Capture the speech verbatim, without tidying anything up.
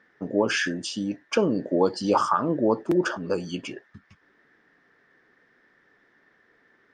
战国时期郑国及韩国都城的遗址。